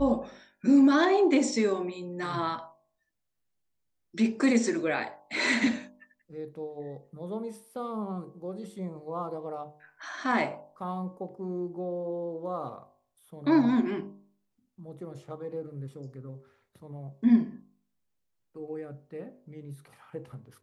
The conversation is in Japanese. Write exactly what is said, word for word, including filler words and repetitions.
そう、うまいんですよ、みんうん。な。びっくりするぐらい。えっと、のぞみさんご自身は、だから、はい。韓国語は、そうんうんの、うん。もちろん喋れるんでしょうけど、その、うん。どうやって身につけられたんですか？